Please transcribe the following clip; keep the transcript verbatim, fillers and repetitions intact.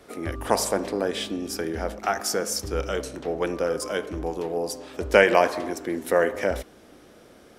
Looking at cross ventilation, so you have access to openable windows, openable doors. The daylighting has been very careful.